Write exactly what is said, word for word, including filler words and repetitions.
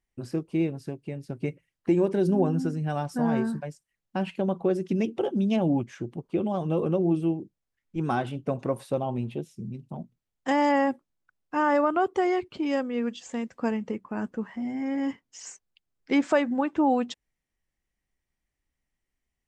não sei o quê, não sei o quê, não sei o quê. Tem outras nuances em relação a isso, Ah, mas acho que é uma coisa que nem para mim é útil, porque eu não, não- eu não uso imagem tão profissionalmente assim. Então, é. Ah, eu anotei aqui, amigo, de cento e quarenta e quatro Hz. E foi muito útil.